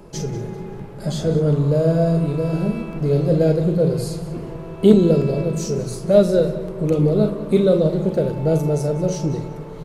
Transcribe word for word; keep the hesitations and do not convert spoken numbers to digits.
Ashhadu an la ilaha deganda la'ni ko'tarasiz. Illallohni tushirasiz. Ba'zi ulamolar illallohni ko'taradi. Ba'zi mazhablar shunday.